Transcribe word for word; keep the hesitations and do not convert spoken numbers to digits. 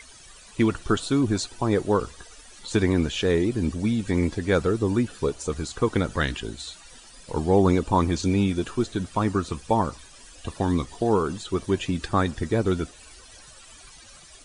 He would pursue his quiet work, sitting in the shade and weaving together the leaflets of his coconut branches, or rolling upon his knee the twisted fibers of bark to form the cords with which he tied together the